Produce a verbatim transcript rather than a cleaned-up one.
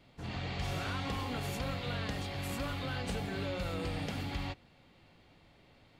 I'm on the front lines, front lines of love.